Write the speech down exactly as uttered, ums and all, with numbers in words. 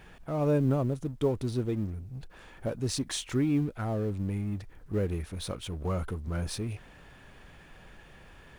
Are there none of the daughters of England, at this extreme hour of need, ready for such a work of mercy?